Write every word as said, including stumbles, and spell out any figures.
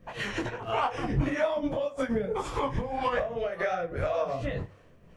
Yo, I'm posting this. Oh my, oh my god. Oh. Shit.